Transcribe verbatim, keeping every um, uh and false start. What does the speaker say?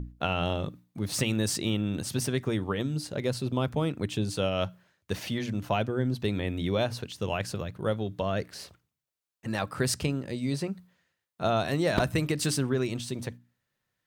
Uh, we've seen this in specifically rims, I guess was my point, which is uh, the Fusion fiber rims being made in the U S, which the likes of like Revel Bikes and now Chris King are using. Uh, and yeah, I think it's just a really interesting te-